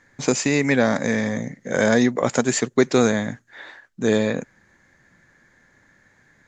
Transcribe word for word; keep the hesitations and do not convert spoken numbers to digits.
O sea, sí, mira, eh, hay bastantes circuitos de, de,